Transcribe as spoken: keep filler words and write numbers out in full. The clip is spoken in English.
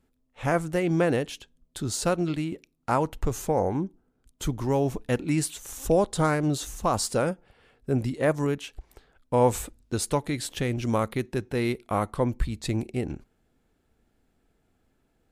have they managed to suddenly outperform, to grow at least four times faster than the average of the stock exchange market that they are competing in.